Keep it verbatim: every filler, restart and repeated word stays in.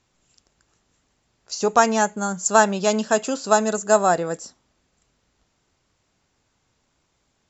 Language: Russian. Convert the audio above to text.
все понятно с вами я не хочу с вами разговаривать